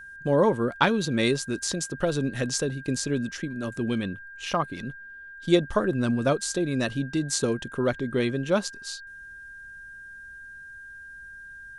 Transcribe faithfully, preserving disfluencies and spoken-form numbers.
Moreover, I was amazed that since the president had said he considered the treatment of the women shocking, he had pardoned them without stating that he did so to correct a grave injustice.